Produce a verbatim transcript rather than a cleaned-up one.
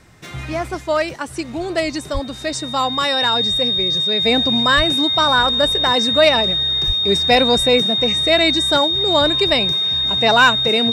E essa foi a segunda edição do Festival Maioral de Cervejas, o evento mais lupalado da cidade de Goiânia. Eu espero vocês na terceira edição no ano que vem. Até lá, teremos